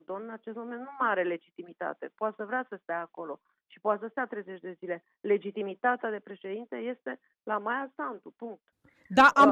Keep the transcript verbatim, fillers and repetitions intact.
în acest moment nu are legitimitate. Poate să vrea să stea acolo și poate să stea treizeci de zile. Legitimitatea de președinte este la Maia Sandu, punct. Da, am